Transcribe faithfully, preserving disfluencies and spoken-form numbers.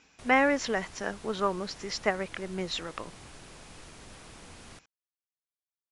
Mary's letter was almost hysterically miserable.